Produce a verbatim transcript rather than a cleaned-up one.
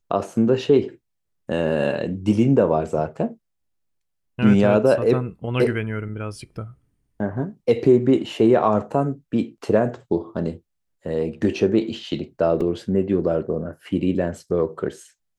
Aslında şey e, dilin de var zaten. Evet, evet, Dünyada e, zaten ona e- güveniyorum birazcık da. hı hı, epey bir şeyi artan bir trend bu. Hani e, göçebe işçilik, daha doğrusu ne diyorlardı ona? Freelance workers.